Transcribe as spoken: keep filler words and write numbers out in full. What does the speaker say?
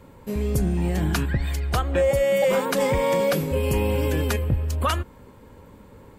Kwame, Kwame, Kwame.